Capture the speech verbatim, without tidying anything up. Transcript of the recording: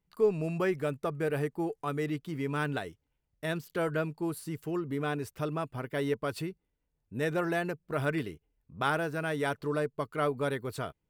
को मुम्बई गन्तव्य रहेको अमेरिकी विमानलाई एम्स्टर्डमको सिफोल विमानस्थलमा फर्काइएपछि नेदरल्यान्ड प्रहरीले बाह्रजना यात्रुलाई पक्राउ गरेको छ।